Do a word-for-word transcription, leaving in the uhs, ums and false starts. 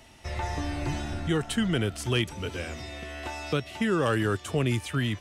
You're two minutes late, madame. But here are your twenty-three